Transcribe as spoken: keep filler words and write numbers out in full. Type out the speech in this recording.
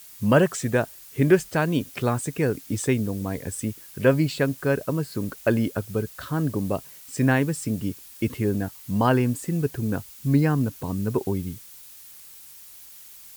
ꯃꯔꯛꯁꯤꯗ, ꯍꯤꯟꯗꯨꯁꯇꯥꯅꯤ ꯀ꯭ꯂꯥꯁꯤꯀꯦꯜ ꯏꯁꯩ ꯅꯣꯡꯃꯥꯏ ꯑꯁꯤ ꯔꯕꯤ ꯁꯪꯀꯔ ꯑꯃꯁꯨꯡ ꯑꯂꯤ ꯑꯛꯕꯔ ꯈꯥꯟꯒꯨꯝꯕ ꯁꯤꯟꯅꯥꯏꯕꯁꯤꯡꯒꯤ ꯏꯊꯤꯜꯅ ꯃꯥꯂꯦꯝ ꯁꯤꯟꯕ ꯊꯨꯡꯅ ꯃꯤꯌꯥꯝꯅ ꯄꯥꯝꯅꯕ ꯑꯣꯏꯔꯤ꯫